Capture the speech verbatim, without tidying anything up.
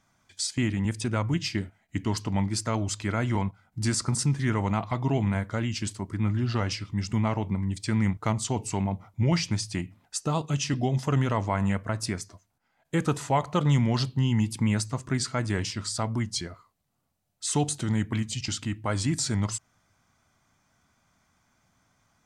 В сфере нефтедобычи и то, что Мангистаускый район, где сконцентрировано огромное количество принадлежащих международным нефтяным консорциумам мощностей, стал очагом формирования протестов. Этот фактор не может не иметь места в происходящих событиях. Собственные политические позиции Нурсултана